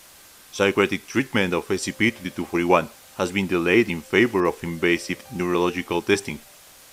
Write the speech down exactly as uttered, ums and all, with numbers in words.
Psychiatric treatment of S C P two two four one has been delayed in favor of invasive neurological testing.